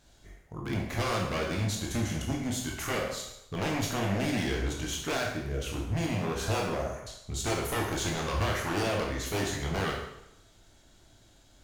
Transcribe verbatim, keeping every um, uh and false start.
We're being conned by the institutions we used to trust. The mainstream media is distracting us with meaningless headlines instead of focusing on the harsh realities facing America.